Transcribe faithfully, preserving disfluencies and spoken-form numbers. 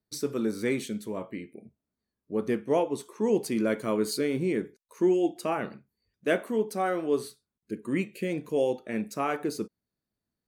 civilization to our people. What they brought was cruelty, like how it's saying here, cruel tyrant. That cruel tyrant was the Greek king called Antiochus.